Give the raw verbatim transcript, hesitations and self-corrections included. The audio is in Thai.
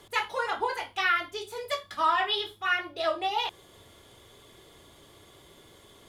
จะคุยกับผู้จัดการที่ฉันจะขอรีฟันเดี๋ยวนี้